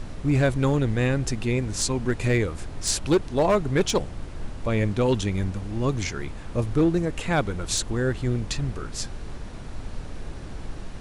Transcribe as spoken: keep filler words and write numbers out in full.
We have known a man to gain the sobriquet of Split Log Mitchell by indulging in the luxury of building a cabin of square-hewn timbers.